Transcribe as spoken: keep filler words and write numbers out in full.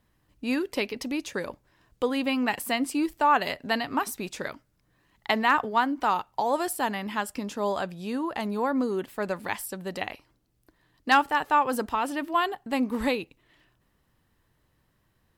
You take it to be true, believing that since you thought it, then it must be true. And that one thought all of a sudden has control of you and your mood for the rest of the day. Now, if that thought was a positive one, then great.